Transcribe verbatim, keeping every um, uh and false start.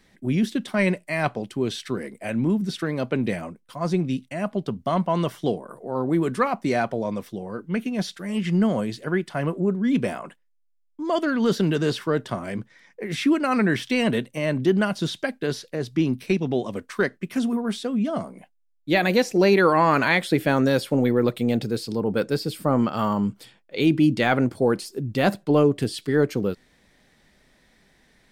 We used to tie an apple to a string and move the string up and down, causing the apple to bump on the floor, or we would drop the apple on the floor, making a strange noise every time it would rebound. Mother listened to this for a time. She would not understand it and did not suspect us as being capable of a trick because we were so young. Yeah, and I guess later on, I actually found this when we were looking into this a little bit. This is from um, A B Davenport's Death Blow to Spiritualism.